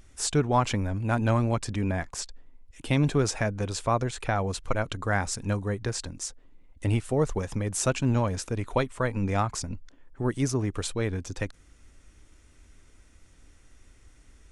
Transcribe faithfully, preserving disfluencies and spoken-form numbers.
stood watching them, not knowing what to do next. It came into his head that his father's cow was put out to grass at no great distance, and he forthwith made such a noise that he quite frightened the oxen, who were easily persuaded to take